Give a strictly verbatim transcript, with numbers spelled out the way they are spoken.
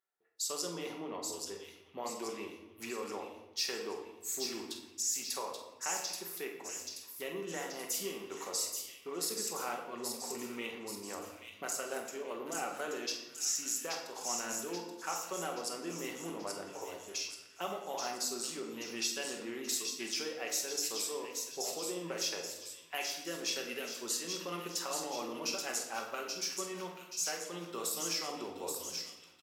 ساز مهمون آوازه، ماندولین، ویولون، چلو، فلوت، سیتار، هر چی که فکر کنید. یعنی لعنتی این دو کاستی. درسته که تو هر آلبوم کلی مهمون میاد. مثلا توی آلبوم اولش سیزده تا خواننده و هفت تا نوازنده مهمون اومدن کمکش. اما آهنگسازی و نوشتن لیریکس و اجرای اکثر سازا با خود این بشری. اکیداً و شدیداً توصیه میکنم که تمام آلبوماشو از اول گوش کنین و سعی کنین داستانش رو هم دنبال کنین.